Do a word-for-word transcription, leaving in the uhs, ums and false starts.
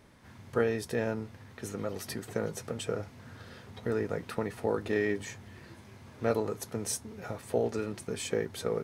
brazed in because the metal's too thin. It's a bunch of really like twenty-four gauge metal that's been uh, folded into the shape, so it